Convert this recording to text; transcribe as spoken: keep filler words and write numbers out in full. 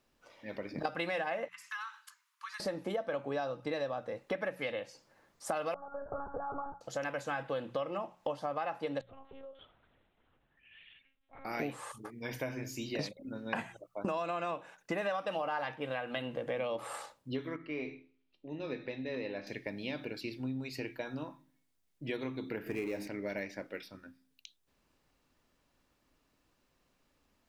Me parece. La primera, ¿eh? Esta puede ser sencilla, pero cuidado, tiene debate. ¿Qué prefieres? ¿Salvar a una persona que amas, o sea, una persona de tu entorno, o salvar a cien desconocidos? Ay, uf. No está sencilla. Es... No, no, no, no, no. Tiene debate moral aquí realmente, pero... Uf. Yo creo que uno depende de la cercanía, pero si es muy, muy cercano, yo creo que preferiría salvar a esa persona.